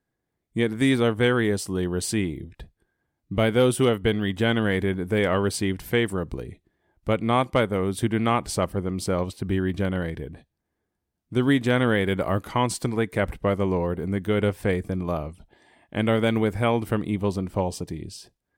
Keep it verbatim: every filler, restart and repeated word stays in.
Yet these are variously received. By those who have been regenerated they are received favorably, but not by those who do not suffer themselves to be regenerated. The regenerated are constantly kept by the Lord in the good of faith and love, and are then withheld from evils and falsities.